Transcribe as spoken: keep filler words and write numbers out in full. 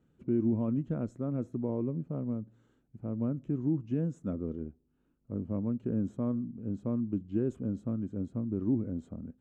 توی روحانی که اصلا هست با حالا میفرمایند میفرمایند که روح جنس نداره و میفرمایند که انسان انسان به جسم انسان نیست، انسان به روح انسانه.